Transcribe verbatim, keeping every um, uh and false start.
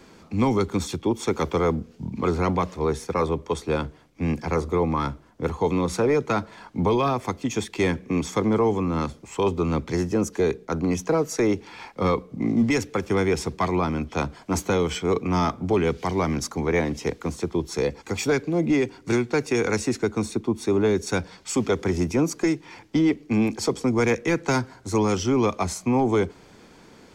Новая конституция, которая разрабатывалась сразу после разгрома Верховного Совета, была фактически сформирована, создана президентской администрацией без противовеса парламента, настаивавшего на более парламентском варианте Конституции. Как считают многие, в результате российская Конституция является суперпрезидентской, и, собственно говоря, это заложило основы